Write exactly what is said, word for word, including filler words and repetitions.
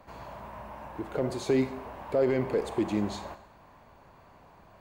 We've come to see Dave Empet's pigeons.